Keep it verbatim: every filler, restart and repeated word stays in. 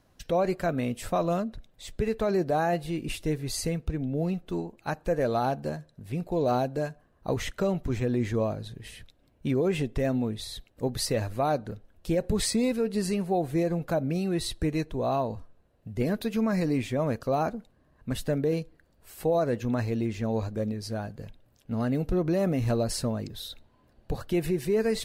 Historicamente falando, espiritualidade esteve sempre muito atrelada, vinculada aos campos religiosos. E hoje temos observado que é possível desenvolver um caminho espiritual dentro de uma religião, é claro, mas também fora de uma religião organizada. Não há nenhum problema em relação a isso, porque viver a